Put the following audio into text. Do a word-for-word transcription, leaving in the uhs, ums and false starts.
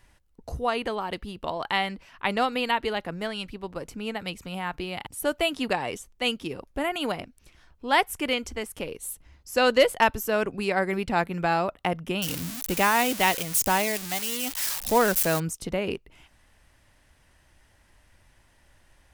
quite a lot of people. And I know it may not be like a million people, but to me, that makes me happy. So thank you guys. Thank you. But anyway, let's get into this case. So this episode, we are going to be talking about Ed Gein, the guy that inspired many horror films to date.